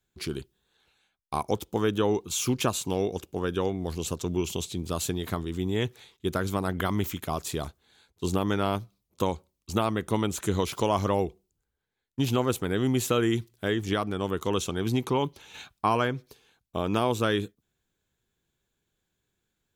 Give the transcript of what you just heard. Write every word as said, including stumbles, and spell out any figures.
učili. A odpoveďou, súčasnou odpoveďou, možno sa to v budúcnosti zase niekam vyvinie, je tzv. Gamifikácia. To znamená to známe Komenského škola hrou. Nič nové sme nevymysleli, hej, žiadne nové koleso nevzniklo, ale naozaj